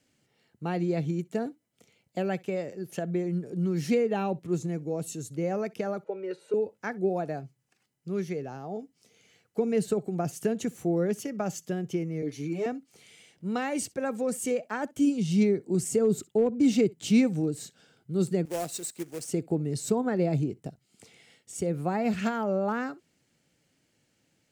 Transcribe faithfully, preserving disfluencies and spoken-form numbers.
Maria Rita, ela quer saber, no geral, para os negócios dela, que ela começou agora, no geral. Começou com bastante força e bastante energia, mas para você atingir os seus objetivos nos negócios que você começou, Maria Rita, você vai ralar